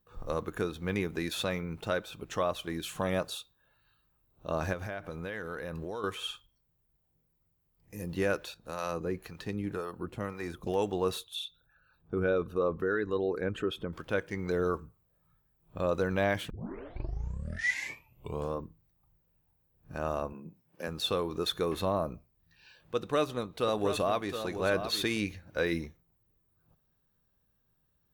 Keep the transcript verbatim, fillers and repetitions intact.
uh, because many of these same types of atrocities, France, uh, have happened there and worse. And yet uh, they continue to return these globalists who have uh, very little interest in protecting their uh, their national. Uh, um, and so this goes on. But the president uh, was president, obviously uh, was glad obviously. to see a